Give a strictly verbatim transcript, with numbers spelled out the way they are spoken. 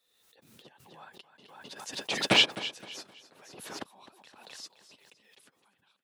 Im Januar ging die Umsätze der typischen Beschäftigung, weil die Verbraucher gerade so viel Geld für Weihnachten